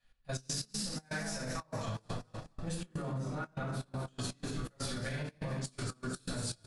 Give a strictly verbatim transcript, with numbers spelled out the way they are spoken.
As a systematic psychologist, Mister Milne is not known as much as he is Professor Van and Mister Herbert Spencer.